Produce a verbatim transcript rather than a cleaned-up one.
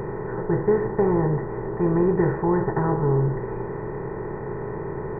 With this band, they made their fourth album,